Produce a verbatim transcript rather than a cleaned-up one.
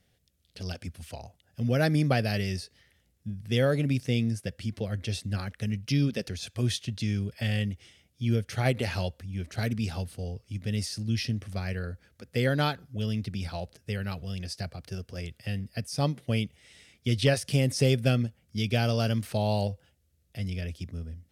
to let people fall. And what I mean by that is there are going to be things that people are just not going to do that they're supposed to do. And you have tried to help, you have tried to be helpful, you've been a solution provider, but they are not willing to be helped. They are not willing to step up to the plate. And at some point, you just can't save them. You got to let them fall and you got to keep moving.